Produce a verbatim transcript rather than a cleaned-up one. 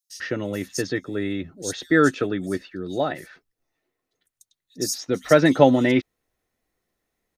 emotionally, physically, or spiritually with your life. It's the present culmination